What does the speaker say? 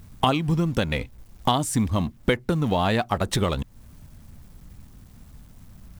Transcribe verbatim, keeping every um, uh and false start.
അത്ഭുതം തന്നെ. ആ സിംഹം പെട്ടെന്ന് വായ അടച്ചുകളഞ്ഞു.